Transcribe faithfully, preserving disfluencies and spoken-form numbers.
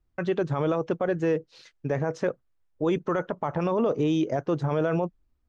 যেটা ঝামেলা হতে পারে যে দেখা যাচ্ছে ওই প্রোডাক্টটা পাঠানো হলো এই এত ঝামেলার মধ্যে